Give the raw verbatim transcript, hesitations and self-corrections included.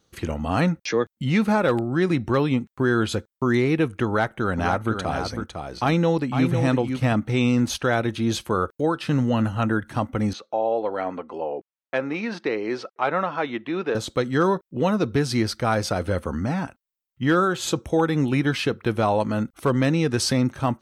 if you don't mind. Sure. You've had a really brilliant career as a creative director in advertising. advertising. I know that you've know handled that you've... campaign strategies for Fortune one hundred companies all around the globe. And these days, I don't know how you do this, but you're one of the busiest guys I've ever met. You're supporting leadership development for many of the same companies